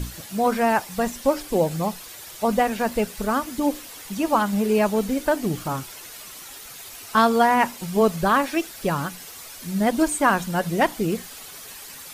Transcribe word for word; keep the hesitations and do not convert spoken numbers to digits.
може безкоштовно одержати правду Євангелія води та духа. Але вода життя недосяжна для тих,